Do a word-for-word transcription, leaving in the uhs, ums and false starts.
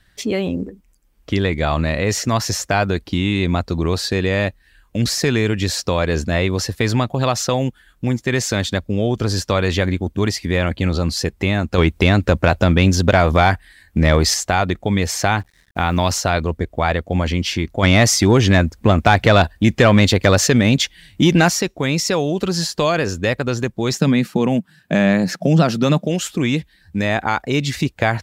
aqui ainda. Que legal, né? Esse nosso estado aqui, Mato Grosso, ele é um celeiro de histórias, né? E você fez uma correlação muito interessante, né? Com outras histórias de agricultores que vieram aqui nos anos setenta, oitenta, para também desbravar, né, o estado e começar a nossa agropecuária como a gente conhece hoje, né? Plantar aquela, literalmente aquela semente. E na sequência, outras histórias, décadas depois, também foram é, ajudando a construir, né, a edificar